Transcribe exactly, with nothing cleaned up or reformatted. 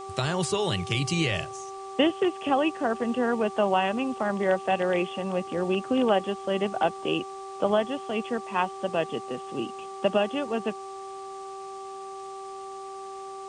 Thial and K T S. This is Kelly Carpenter with the Wyoming Farm Bureau Federation with your weekly legislative update. The legislature passed the budget this week. The budget was a